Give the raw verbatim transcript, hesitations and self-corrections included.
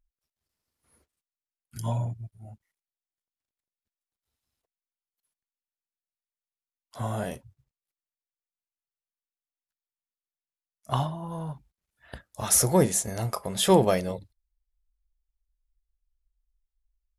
ああ、はい。ああ、あ、すごいですね。なんかこの商売の、